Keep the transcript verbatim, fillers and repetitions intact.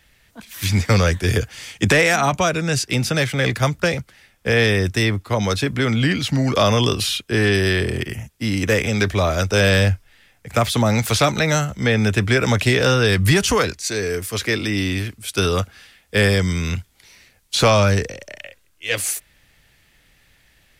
Vi nævner ikke det her. I dag er Arbejdernes Internationale Kampdag. Det kommer til at blive en lille smule anderledes i dag, end det plejer. Der er knap så mange forsamlinger, men det bliver der markeret virtuelt forskellige steder. Så jeg